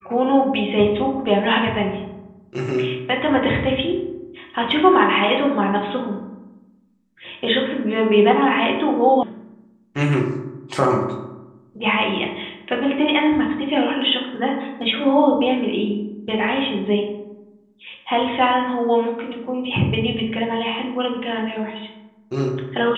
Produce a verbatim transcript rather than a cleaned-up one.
يكونوا بيسايسوك بيعملوا حاجة تانية. مهم. فانت ما تختفي هتشوفهم على حقيقتهم مع نفسهم. الشخص بي- بيبان على حقيقته وهو. مهم. فاهمك. دي حقيقة. فبالتالي انا لما اختفي اروح للشخص ده اشوفه هو بيعمل ايه، بيتعايش ازاي، هل فعلا هو ممكن يكون بيحبني وبيتكلم عليا حلو ولا بيتكلم عليا وحش، مم. هل هو